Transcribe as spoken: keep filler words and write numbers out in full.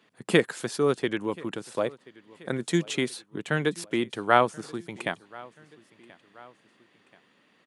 A kick facilitated Waputa's flight, and the two chiefs returned at speed to rouse the sleeping camp.